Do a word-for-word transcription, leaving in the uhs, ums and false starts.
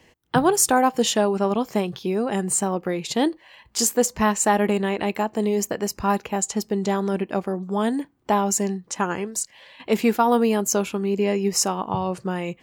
I want to start off the show with a little thank you and celebration. Just this past Saturday night, I got the news that this podcast has been downloaded over one thousand times. If you follow me on social media, you saw all of my